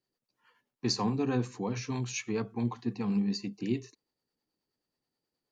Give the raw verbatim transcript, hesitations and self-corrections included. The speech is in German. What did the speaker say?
Besondere Forschungsschwerpunkte der Universität